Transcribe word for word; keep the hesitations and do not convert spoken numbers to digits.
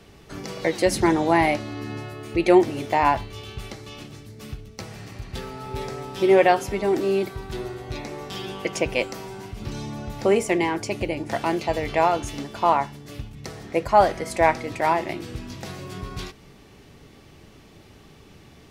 or just run away. We don't need that. You know what else we don't need? A ticket. Police are now ticketing for untethered dogs in the car. They call it distracted driving.